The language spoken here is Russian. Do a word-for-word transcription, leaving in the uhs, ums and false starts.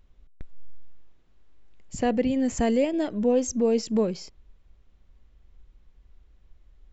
сабрина салена бойс бойс бойс